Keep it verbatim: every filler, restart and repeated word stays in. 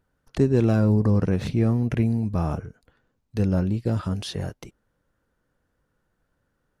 Parte de la Eurorregión Ring-Waal de la Liga Hanseática.